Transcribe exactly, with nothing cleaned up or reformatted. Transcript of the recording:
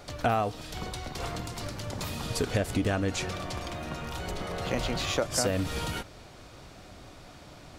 Ow. Took hefty damage. Changing to shotgun. Same.